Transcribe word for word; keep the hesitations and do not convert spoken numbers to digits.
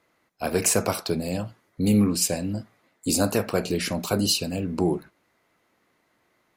Avec sa partenaire, Mimlu Sen, ils interprètent les chants traditionnels baul.